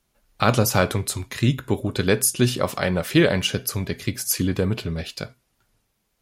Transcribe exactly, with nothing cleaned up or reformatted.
Adlers Haltung zum Krieg beruhte letztlich auf einer Fehleinschätzung der Kriegsziele der Mittelmächte.